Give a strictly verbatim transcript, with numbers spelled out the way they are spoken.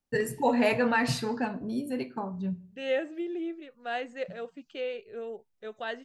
Você escorrega, machuca, misericórdia. Deus me livre. Mas eu, eu fiquei, eu, eu quase